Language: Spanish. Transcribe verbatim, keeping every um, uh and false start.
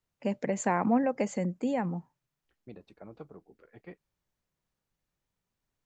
que expresábamos lo que sentíamos. Mira, chica, no te preocupes. Es que